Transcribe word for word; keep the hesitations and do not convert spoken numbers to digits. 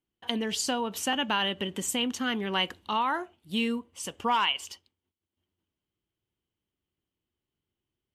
and they're so upset about it, but at the same time, you're like, are you surprised?